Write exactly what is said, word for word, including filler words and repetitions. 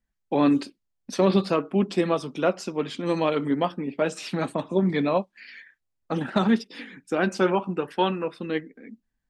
Und es war so Tabuthema, so Glatze wollte ich schon immer mal irgendwie machen. Ich weiß nicht mehr warum genau. Und dann habe ich so ein, zwei Wochen davor noch so eine